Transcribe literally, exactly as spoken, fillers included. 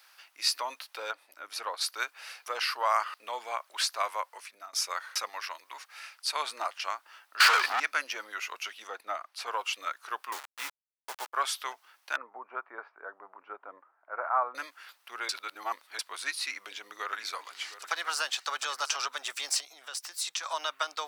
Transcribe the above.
I stąd te wzrosty. Weszła nowa ustawa o finansach samorządów, co oznacza, że nie będziemy już oczekiwać na coroczne kroplówki, bo po prostu ten budżet jest jakby budżetem realnym, który mamy w dyspozycji i będziemy go realizować. Panie prezydencie, to będzie oznaczało, że będzie więcej inwestycji, czy one będą